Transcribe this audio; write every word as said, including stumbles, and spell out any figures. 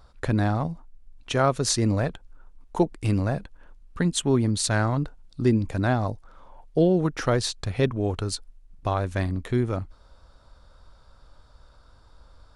Canal, Jarvis Inlet, Cook Inlet, Prince William Sound, Lynn Canal, all were traced to headwaters by Vancouver.